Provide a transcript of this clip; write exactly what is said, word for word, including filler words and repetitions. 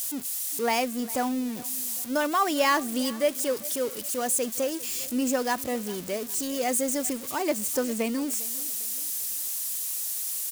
leve, tão normal, e é a vida que eu, que eu, que eu aceitei me jogar pra vida, que às vezes eu fico, olha, tô vivendo um